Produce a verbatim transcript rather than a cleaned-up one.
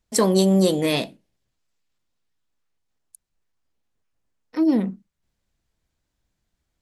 种阴影诶。嗯